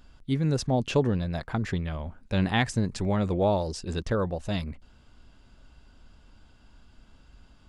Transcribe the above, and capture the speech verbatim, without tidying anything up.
Even the small children in that country know that an accident to one of the walls is a terrible thing.